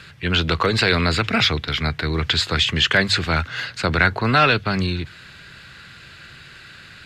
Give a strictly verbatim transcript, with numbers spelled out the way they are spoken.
Wiem, że do końca i ona zapraszał też na tę uroczystość mieszkańców, a zabrakło, no ale pani